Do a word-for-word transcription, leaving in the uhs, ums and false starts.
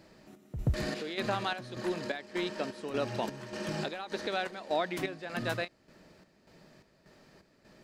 तो ये था हमारा सुकून बैटरी कम सोलर पंप। अगर आप इसके बारे में और डिटेल्स जानना चाहते हैं